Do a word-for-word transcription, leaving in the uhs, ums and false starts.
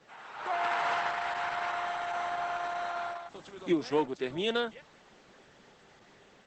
E o jogo termina